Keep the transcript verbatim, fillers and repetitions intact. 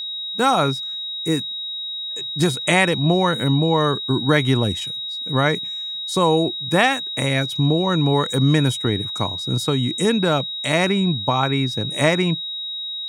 does, it just added more and more regulations, right? So that adds more and more administrative costs. And so you end up adding bodies and adding